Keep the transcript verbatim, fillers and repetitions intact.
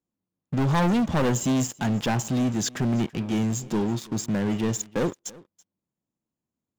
Do housing policies unjustly discriminate against those whose marriages failed?